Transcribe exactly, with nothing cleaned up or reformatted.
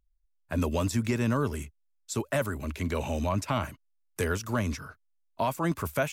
And the ones who get in early so everyone can go home on time. There's Grainger, offering professional